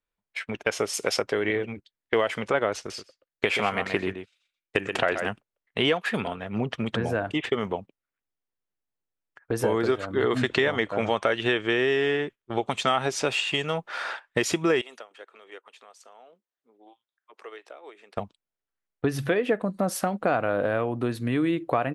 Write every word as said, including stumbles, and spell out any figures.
Acho muito essas, essa teoria, eu acho muito legal, esses questionamentos que ele, ele traz, né? E é um filmão, né? Muito, muito Pois bom. é, Que filme bom. pois é, Pois eu, pois é, eu muito fiquei, bom, amigo, com cara. vontade de rever. Vou continuar assistindo esse Blade, então, já que eu não vi a continuação, eu vou aproveitar hoje, então. Pois veja a continuação, cara, é o dois mil e quarenta